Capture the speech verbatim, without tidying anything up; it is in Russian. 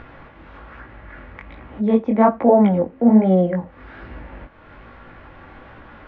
Я тебя помню, умею.